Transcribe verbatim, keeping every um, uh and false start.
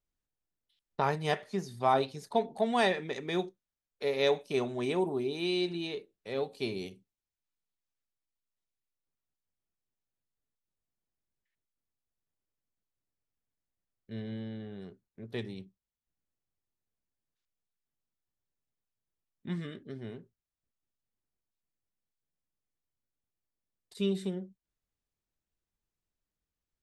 Tiny Epics Vikings. Como, como é? Me- Meu, é, é o quê? Um euro ele? É o quê? Hum, entendi. Uhum, uhum. Sim, sim.